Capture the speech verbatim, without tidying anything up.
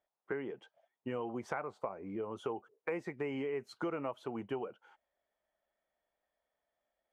period. You know, we satisfy, you know, so basically it's good enough, so we do it.